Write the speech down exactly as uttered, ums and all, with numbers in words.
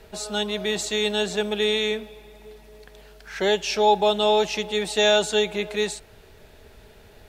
на небеси и на земли, шедшего научите все языки крест.